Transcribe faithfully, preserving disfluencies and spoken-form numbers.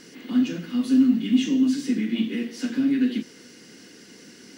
Ancak havzanın geniş olması sebebiyle Sakarya'daki